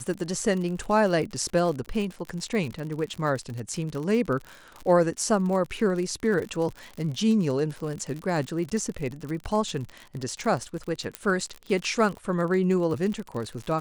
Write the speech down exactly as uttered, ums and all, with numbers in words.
that the descending twilight dispelled the painful constraint under which Marston had seemed to labour, or that some more purely spiritual and genial influence had gradually dissipated the repulsion and distrust with which at first he had shrunk from a renewal of intercourse with Doctor